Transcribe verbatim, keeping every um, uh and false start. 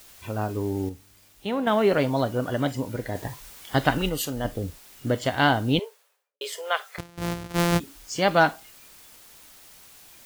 lalu. Imam Nawawi rahimahullah dalam Al-Majmu' berkata, at-ta'minu sunnatun. Baca amin disunahkan. Siapa?